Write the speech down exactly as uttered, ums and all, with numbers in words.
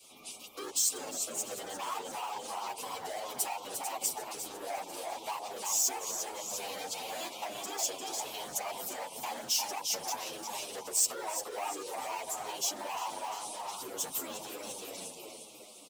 Here's a preview.